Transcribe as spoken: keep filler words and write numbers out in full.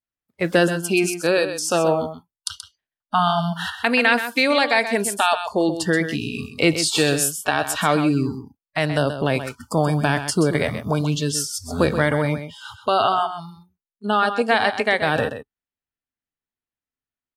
It doesn't taste good. So, um, I mean, I feel like I can stop cold turkey. It's just that's how you end up like going back to it again when you just quit right away. But um, no, I think I, I think I got it.